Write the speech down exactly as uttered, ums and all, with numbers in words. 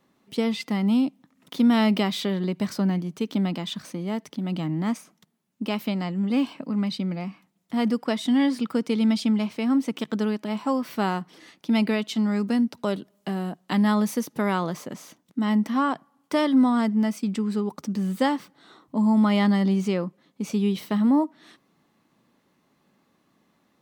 بياج تاني كيما قاعش لي بيرسوناليتي كيما قاع الشخصيات كيما قاع الناس قاع فينا المليح والماشي مليح. هادو questioners الكوتي اللي ماشي مليح فيهم سكي يقدروا يطيحوا ف كيما غريتشن روبن تقول uh, analysis paralysis معناتها تالمو هاد الناس يجوزوا وقت بزاف وهما ياناليزيو يسيو يفهموا